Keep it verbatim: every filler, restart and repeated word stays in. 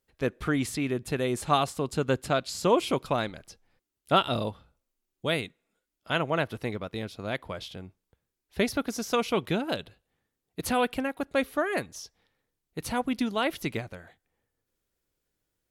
that preceded today's hostile to the touch social climate. Uh-oh. Wait, I don't want to have to think about the answer to that question. Facebook is a social good. It's how I connect with my friends. It's how we do life together.